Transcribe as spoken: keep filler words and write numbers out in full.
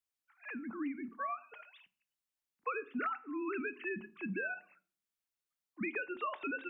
and the grieving process. But it's not limited to death, because it's also necessary